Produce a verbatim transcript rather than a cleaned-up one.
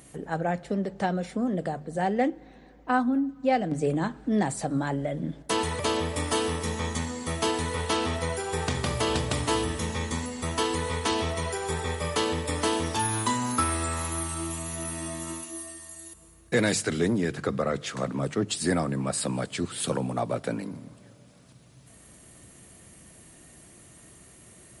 አብራችሁ እንድታመሹ እንጋብዛለን። አሁን የዓለም ዜና እናሰማለን። ጤና ይስጥልኝ የተከበራችሁ አድማጮች፣ ዜናውን የማሰማችሁ ሰሎሞን አባተ ነኝ።